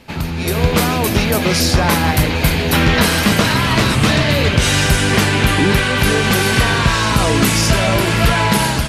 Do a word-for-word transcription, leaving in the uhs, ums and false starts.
You're on the other side.